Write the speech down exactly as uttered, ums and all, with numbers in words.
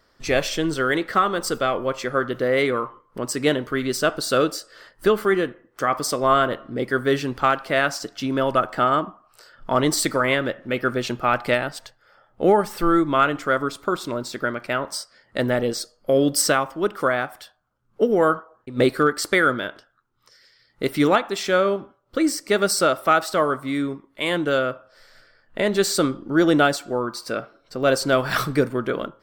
suggestions or any comments about what you heard today or, once again, in previous episodes, feel free to drop us a line at makervisionpodcast at gmail dot com, on Instagram at makervisionpodcast, or through mine and Trevor's personal Instagram accounts, and that is Old South Woodcraft or Maker Experiment. If you like the show, please give us a five-star review and uh, and just some really nice words to, to let us know how good we're doing.